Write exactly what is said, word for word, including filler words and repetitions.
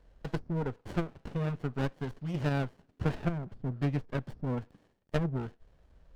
episode of Porn for Breakfast, we have perhaps our biggest episode ever